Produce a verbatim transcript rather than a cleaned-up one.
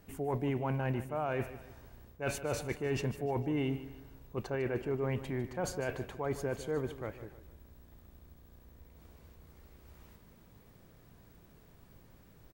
four B one ninety-five, that specification four B will tell you that you're going to test that to twice that service pressure.